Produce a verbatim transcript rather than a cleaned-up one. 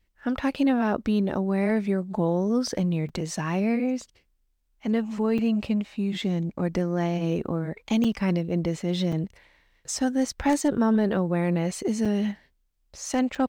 I'm talking about being aware of your goals and your desires and avoiding confusion or delay or any kind of indecision. So this present moment awareness is a central